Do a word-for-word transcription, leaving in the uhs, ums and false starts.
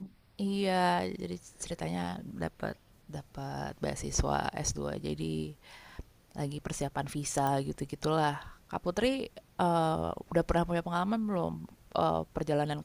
Iya, jadi ceritanya dapat dapat beasiswa S dua, jadi lagi persiapan visa gitu-gitulah. Kak Putri, eh, udah pernah punya pengalaman belum, eh, perjalanan